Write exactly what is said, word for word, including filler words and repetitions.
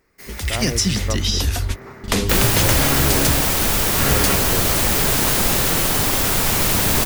Créativité.